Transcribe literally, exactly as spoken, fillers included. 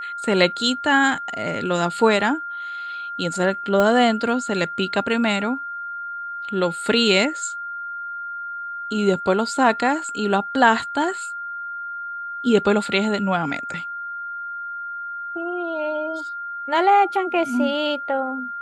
Se le quita eh, lo de afuera y entonces lo de adentro se le pica primero, lo fríes y después lo sacas y lo aplastas y después lo fríes de nuevamente. Sí. No le echan quesito.